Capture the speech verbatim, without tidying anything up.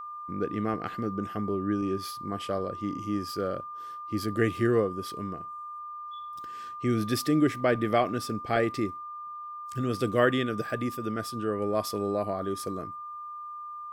that Imam Ahmad bin Hanbal really is, mashallah, he, he's, uh, he's a great hero of this ummah. He was distinguished by devoutness and piety, and was the guardian of the hadith of the Messenger of Allah sallallahu alaihi wasallam.